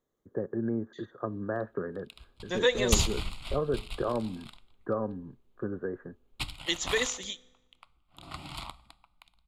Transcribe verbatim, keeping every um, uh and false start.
that it means it's I'm mastering it. It's the like, thing that is, was a, that was a dumb, dumb pronunciation. It's basically.